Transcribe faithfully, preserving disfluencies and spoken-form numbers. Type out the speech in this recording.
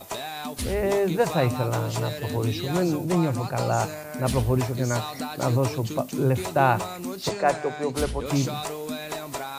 Ε, δεν θα ήθελα να προχωρήσω, δεν, δεν νιώθω καλά να προχωρήσω και να, να δώσω λεφτά σε κάτι το οποίο βλέπω ότι